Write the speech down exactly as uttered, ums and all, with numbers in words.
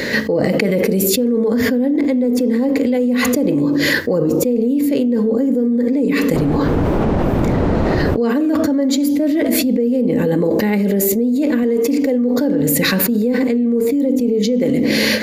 وأكد كريستيانو مؤخرا أن تين هاغ لا يحترمه، وبالتالي فإنه أيضا لا يحترمه. وعلق مانشستر في بيان على موقعه الرسمي على تلك المقابلة الصحفية المثيرة للجدل